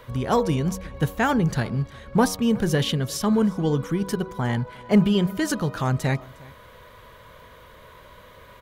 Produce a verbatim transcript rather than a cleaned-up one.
The Eldians, the founding Titan, must be in possession of someone who will agree to the plan and be in physical contact